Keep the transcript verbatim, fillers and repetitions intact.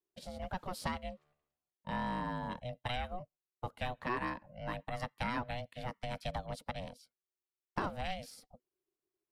Vocês nunca conseguem uh, emprego porque o cara, a empresa quer alguém que já tenha tido alguma experiência. Talvez